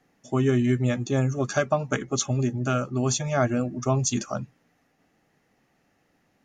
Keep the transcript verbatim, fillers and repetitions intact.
活跃于缅甸若开邦北部丛林的罗兴亚人武装集团。